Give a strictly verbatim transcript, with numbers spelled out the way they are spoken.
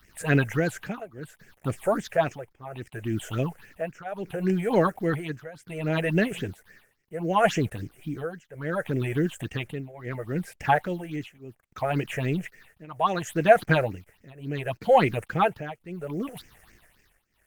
and addressed Congress, the first Catholic pontiff to do so, and traveled to New York, where he addressed the United Nations. In Washington, he urged American leaders to take in more immigrants, tackle the issue of climate change, and abolish the death penalty. And he made a point of contacting the little